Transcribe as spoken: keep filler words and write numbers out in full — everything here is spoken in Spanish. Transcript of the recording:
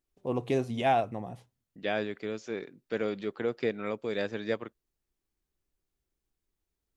¿O lo quieres ya nomás? Ya, yo quiero, se- pero yo creo que no lo podría hacer ya porque